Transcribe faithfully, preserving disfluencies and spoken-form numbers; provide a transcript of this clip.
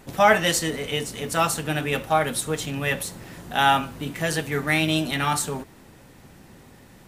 Part of this is it's also going to be a part of switching whips um, because of your reining and also